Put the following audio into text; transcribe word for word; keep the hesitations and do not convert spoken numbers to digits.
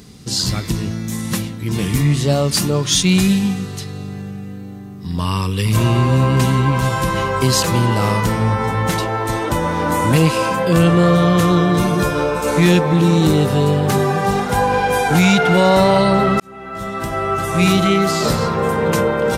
zakte, wie me u zelfs nog ziet. Maar alleen is Miland mich immer gebleven, wie het was, wie het is.